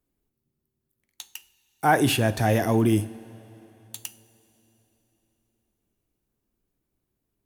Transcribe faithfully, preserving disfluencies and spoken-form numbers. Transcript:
Aisha ta yi aure.